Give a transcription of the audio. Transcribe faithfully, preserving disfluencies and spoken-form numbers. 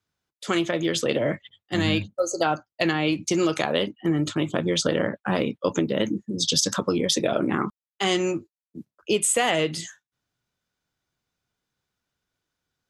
twenty-five years later. And mm-hmm. I closed it up and I didn't look at it. And then twenty-five years later, I opened it. It was just a couple years ago now. And it said,